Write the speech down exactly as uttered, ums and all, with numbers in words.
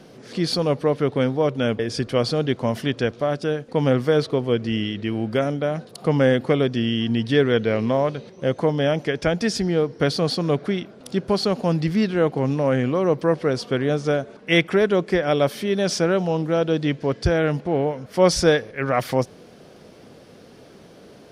che sono proprio coinvolti nelle situazioni di conflitto e pace, come il vescovo di, di Uganda, come quello di Nigeria del Nord e come anche tantissime persone sono qui che possono condividere con noi le loro proprie esperienze e credo che alla fine saremo in grado di poter un po' forse rafforzare